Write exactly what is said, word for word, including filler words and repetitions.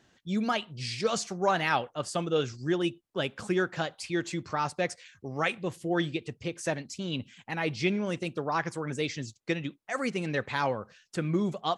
you might just run out of some of those really like clear cut tier two prospects right before you get to pick seventeen. And I genuinely think the Rockets organization is going to do everything in their power to move up